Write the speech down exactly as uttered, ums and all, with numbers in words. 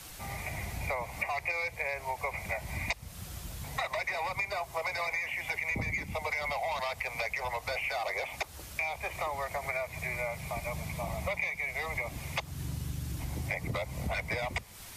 So I'll do it, and we'll go from there. All right, bud. Yeah, let me know. Let me know any issues. If you need me to get somebody on the horn, I can uh, give them a best shot, I guess. Yeah, if this don't work, I'm going to have to do that. Find out what's going on. Okay, good. Here we go. Thank you, bud. All right, yeah.